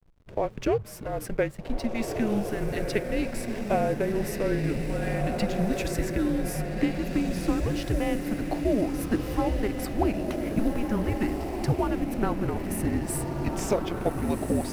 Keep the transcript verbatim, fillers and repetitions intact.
private jobs, uh, some basic interview skills and, and techniques. Uh, they also learn digital literacy skills. There has been so much demand for the course that from next week it will be delivered to one of its Melbourne offices. It's such a popular course